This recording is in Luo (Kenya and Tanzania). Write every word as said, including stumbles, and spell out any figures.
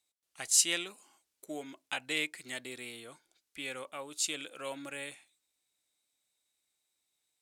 Achiel kuom adek nyadiriyo, piero auchiel romre